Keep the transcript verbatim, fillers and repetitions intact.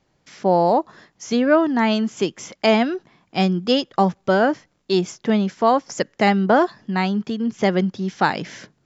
four zero nine six M and date of birth is twenty fourth September nineteen seventy five